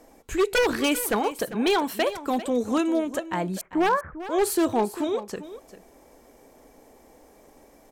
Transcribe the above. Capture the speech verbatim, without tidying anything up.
plutôt récente, mais en fait, quand on remonte à l'histoire, on se rend compte